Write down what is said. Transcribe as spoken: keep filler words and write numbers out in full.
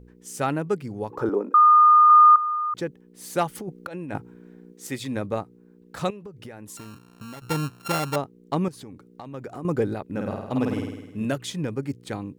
ꯁꯥꯟꯅꯕꯒꯤ ꯋꯥꯈꯜꯂꯣꯟ ꯂꯤꯆꯠ ꯁꯥꯐꯨ ꯀꯟꯅ ꯁꯤꯖꯤꯟꯅꯕ, ꯈꯪꯕ ꯒ꯭ꯌꯥꯟꯁꯤꯡ ꯃꯇꯝ ꯆꯥꯕ ꯑꯃꯁꯨꯡ ꯑꯃꯒ ꯑꯃꯒ ꯂꯥꯞꯅꯕ ꯑꯃꯗꯤ ꯅꯛꯁꯤꯟꯅꯕꯒꯤ ꯆꯥꯡ